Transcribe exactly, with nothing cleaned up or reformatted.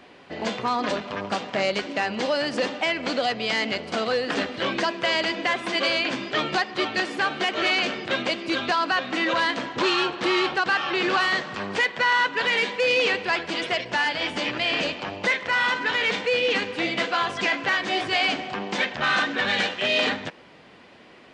Comprendre quand elle est amoureuse, elle voudrait bien être heureuse. Quand elle t'a cédé, toi tu te sens flatté et tu t'en vas plus loin. Oui, tu t'en vas plus loin. Fais pas pleurer les filles, toi qui ne sais pas les aimer. Fais pas pleurer les filles, tu ne penses qu'à t'amuser. Fais pas pleurer les filles.